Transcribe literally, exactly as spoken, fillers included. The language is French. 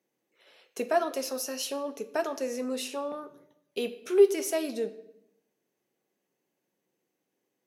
T'es pas dans tes sensations, t'es pas dans tes émotions, et plus t'essayes de